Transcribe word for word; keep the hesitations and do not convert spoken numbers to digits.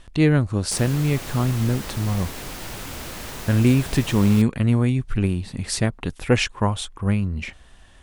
Dear uncle, send me a kind note tomorrow, and leave to join you anywhere you please, except at Thrushcross Grange.